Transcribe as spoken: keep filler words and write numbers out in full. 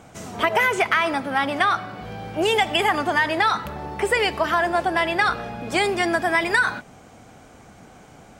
高橋愛の隣の新垣梨沙の隣の久住小春の隣のジュンジュンの隣の